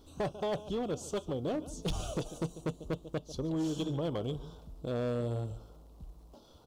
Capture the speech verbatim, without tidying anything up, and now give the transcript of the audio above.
You want to suck my nuts? That's the only way you're getting my money. Uh...